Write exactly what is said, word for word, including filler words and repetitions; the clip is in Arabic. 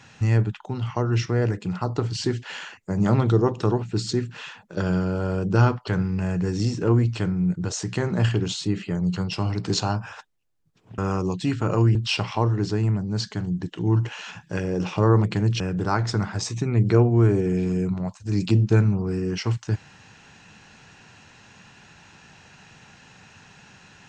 إن هي بتكون حر شوية، لكن حتى في الصيف يعني أنا جربت أروح في الصيف. آه دهب كان لذيذ قوي، كان بس كان آخر الصيف يعني كان شهر تسعة. آه لطيفة قوي، مش حر زي ما الناس كانت بتقول. آه الحرارة ما كانتش، آه بالعكس أنا حسيت إن الجو آه، معتدل جدا. وشفت